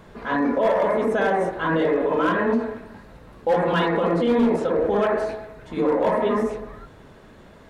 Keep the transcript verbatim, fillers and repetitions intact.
and all officers under your command of my continued support to your office